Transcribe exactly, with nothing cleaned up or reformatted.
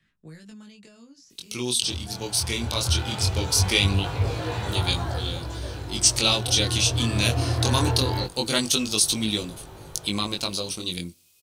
Plus, czy Xbox Game Pass, czy Xbox Game, no, nie wiem, Xcloud, czy jakieś inne, to mamy to ograniczone do stu milionów. I mamy tam, załóżmy, nie wiem,